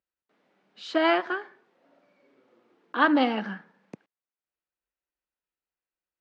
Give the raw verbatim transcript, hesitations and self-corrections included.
Cher, amer.